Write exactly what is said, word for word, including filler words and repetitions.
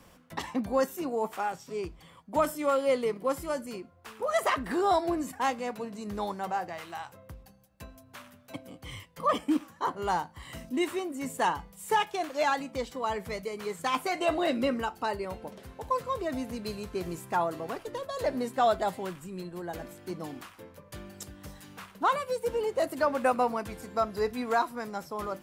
Gosi wo fâché. Gosi yo relem. Gosi yo dit, pourquoi ça grand moun ça gen pour dire non nan bagay là? Là, li fin dit ça. Ça qu'en réalité choix le fait dernier ça, c'est de moi même la parler encore. On compte combien visibilité Miss Carol bon, qui t'a belle Miss Carol t'a fait dix mille dollars la petite non. Voilà visibilité c'est comme dans moi petite bam et puis Raf même dans son lot